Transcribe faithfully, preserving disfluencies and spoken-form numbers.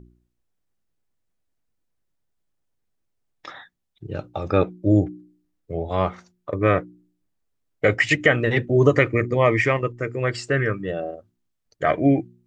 Ya aga U. Oha. Aga. Ya küçükken de hep U'da takılırdım abi. Şu anda takılmak istemiyorum ya. Ya U